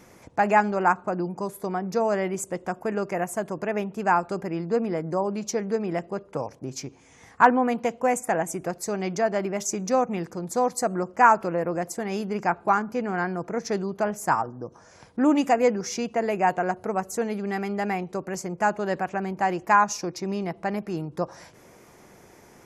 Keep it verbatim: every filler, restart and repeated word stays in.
pagando l'acqua ad un costo maggiore rispetto a quello che era stato preventivato per il duemiladodici e il duemilaquattordici. Al momento è questa la situazione. Già da diversi giorni il Consorzio ha bloccato l'erogazione idrica a quanti non hanno proceduto al saldo. L'unica via d'uscita è legata all'approvazione di un emendamento presentato dai parlamentari Cascio, Cimino e Panepinto